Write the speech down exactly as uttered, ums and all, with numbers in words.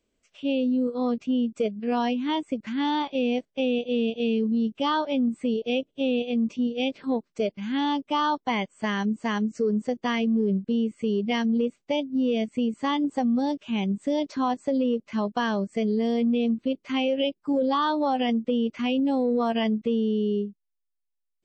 เค ยู โอ ที เจ็ดร้อยห้าสิบห้า เอฟ เอ เอ เอ วี เก้า เอ็น ซี เอ็กซ์ เอ เอ็น ที เอช หก เจ็ด ห้า เก้า แปด สาม สาม ศูนย์ สไตล์หมื่นปีสีดำ Listed Year Season Summer แขนเสื้อช็อตสลีฟเถาเป่าเซนเลอร์เนมฟิตไทยเรกูล่าวอรันตีไทโนวอรันตี